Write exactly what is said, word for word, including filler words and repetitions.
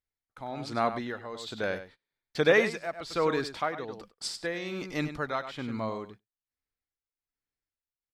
Combs, and I'll be your host today. Today's episode is titled Staying in Production Mode.